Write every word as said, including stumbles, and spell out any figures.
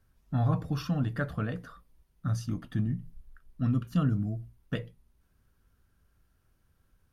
En rapprochant les quatre lettres, ainsi obtenues, on obtient le mot paix.